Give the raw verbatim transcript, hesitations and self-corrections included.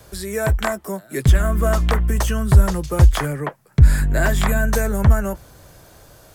زیاد نکن یه چند وقت پیچون زن و بچه رو نشکن دل و منو